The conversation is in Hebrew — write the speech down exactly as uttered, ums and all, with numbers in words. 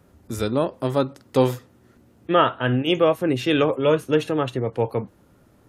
זה לא עבד טוב. מה, אני באופן אישי לא, לא, לא השתמשתי בפוקו